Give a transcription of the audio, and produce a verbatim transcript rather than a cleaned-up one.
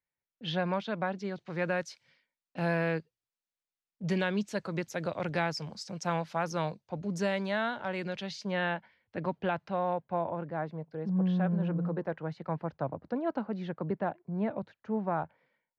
że może bardziej odpowiadać e, dynamice kobiecego orgazmu z tą całą fazą pobudzenia, ale jednocześnie tego plateau po orgazmie, który jest mm. potrzebny, żeby kobieta czuła się komfortowo. Bo to nie o to chodzi, że kobieta nie odczuwa